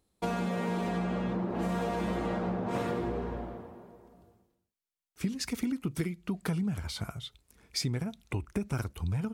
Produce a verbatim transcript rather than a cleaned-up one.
Φίλες και φίλοι του Τρίτου, καλημέρα σας. Σήμερα το τέταρτο μέρος